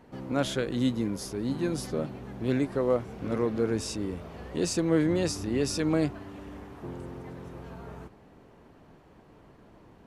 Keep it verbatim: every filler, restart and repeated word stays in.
Наше единство, единство великого народа России. Если мы вместе, если мы